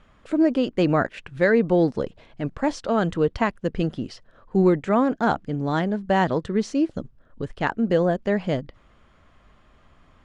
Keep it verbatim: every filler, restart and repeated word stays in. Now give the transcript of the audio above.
From the gate they marched very boldly and pressed on to attack the Pinkies, who were drawn up in line of battle to receive them, with Cap'n Bill at their head.